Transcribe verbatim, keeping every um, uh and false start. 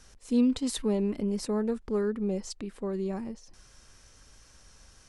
seemed to swim in a sort of blurred mist before the eyes.